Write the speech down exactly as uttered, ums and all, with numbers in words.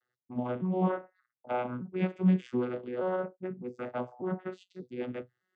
more and more. Um, we have to make sure that we are with the health workers to the end of